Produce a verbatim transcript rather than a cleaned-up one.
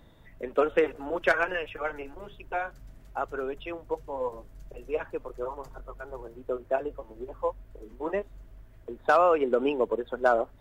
Entonces, muchas ganas de llevar mi música. Aproveché un poco el viaje porque vamos a estar tocando con Lito Vitale, con mi viejo, el lunes, el sábado y el domingo por esos lados.